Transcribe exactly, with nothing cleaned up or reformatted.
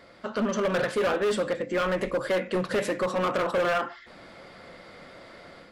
No solo me refiero al beso, que efectivamente coger, que un jefe coja a una trabajadora